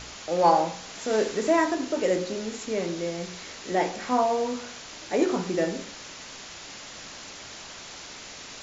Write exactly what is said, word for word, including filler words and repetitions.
Oh !wow! So that's why some people get the jinx here and there. Like how are you confident?